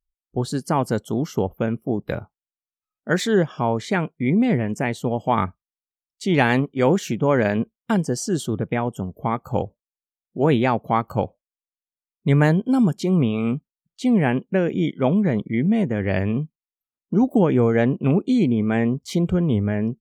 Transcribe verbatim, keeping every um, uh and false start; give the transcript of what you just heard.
不是照着主所吩咐的，而是好像愚昧人在说话。既然有许多人按着世俗的标准夸口，我也要夸口。你们那么精明，竟然乐意容忍愚昧的人。如果有人奴役你们，侵吞你们，